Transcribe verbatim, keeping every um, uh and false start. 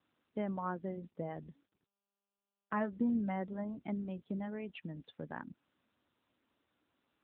Their mother is dead. I've been meddling and making arrangements for them.